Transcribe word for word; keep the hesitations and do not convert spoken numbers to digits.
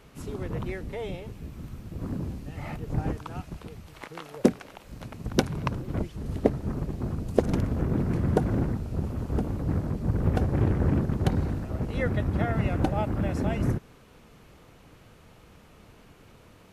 See where the deer came, and then he decided not to, to uh, now, a deer can carry on a lot less ice.